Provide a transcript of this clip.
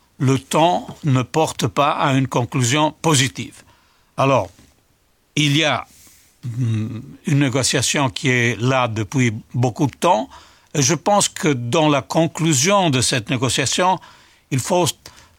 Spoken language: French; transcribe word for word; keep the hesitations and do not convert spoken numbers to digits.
le temps ne porte pas à une conclusion positive. Alors, il y a une négociation qui est là depuis beaucoup de temps. Et je pense que dans la conclusion de cette négociation, il faut